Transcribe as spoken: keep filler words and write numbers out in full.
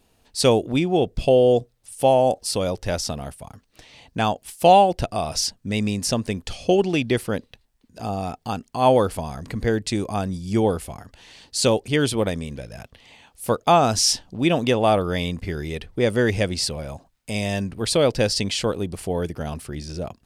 So we will pull fall soil tests on our farm. Now, fall to us may mean something totally different uh, on our farm compared to on your farm. So here's what I mean by that. For us, we don't get a lot of rain, period. We have very heavy soil, and we're soil testing shortly before the ground freezes up.